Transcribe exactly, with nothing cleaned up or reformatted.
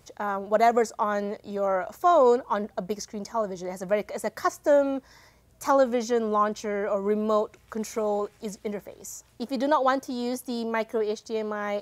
um, whatever's on your phone on a big screen television. It has a very, it's a custom television launcher or remote control is interface. If you do not want to use the micro H D M I